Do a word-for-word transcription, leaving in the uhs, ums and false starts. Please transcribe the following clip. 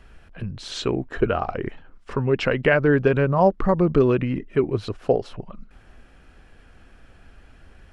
And so could I, from which I gathered that in all probability it was a false one.